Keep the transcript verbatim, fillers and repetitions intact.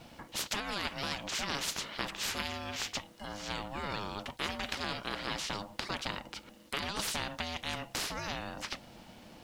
Stories may just have changed the world and become a hassle project, and also be improved.